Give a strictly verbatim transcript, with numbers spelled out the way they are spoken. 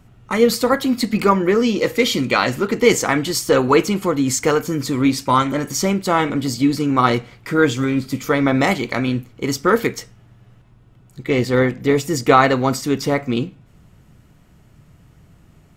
I am starting to become really efficient, guys. Look at this. I'm just uh, waiting for the skeleton to respawn, and at the same time, I'm just using my curse runes to train my magic. I mean, it is perfect. Okay, so there's this guy that wants to attack me.